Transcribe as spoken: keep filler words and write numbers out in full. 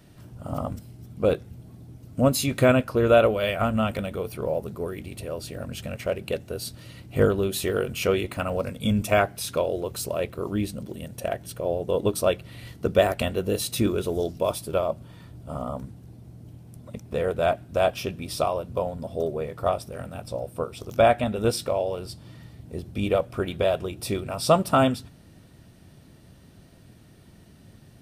Um, but once you kind of clear that away, I'm not going to go through all the gory details here. I'm just going to try to get this hair loose here and show you kind of what an intact skull looks like, or reasonably intact skull, although it looks like the back end of this too is a little busted up. Um, like there, that, that should be solid bone the whole way across there, and that's all fur. So the back end of this skull is, is beat up pretty badly too. Now sometimes